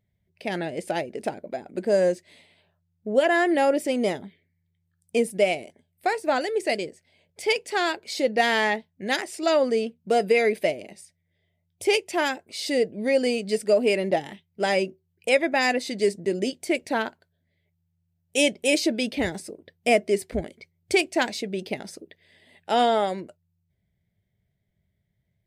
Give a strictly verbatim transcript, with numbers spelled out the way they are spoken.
kind of excited to talk about, because what I'm noticing now is that, first of all, let me say this. TikTok should die, not slowly, but very fast. TikTok should really just go ahead and die. Like, everybody should just delete TikTok. It it should be canceled at this point. TikTok should be canceled. Um,